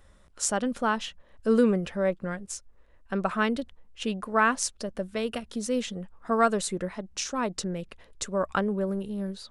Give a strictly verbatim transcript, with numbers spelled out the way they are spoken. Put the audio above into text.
A sudden flash illumined her ignorance, and behind it she grasped at the vague accusation her other suitor had tried to make to her unwilling ears.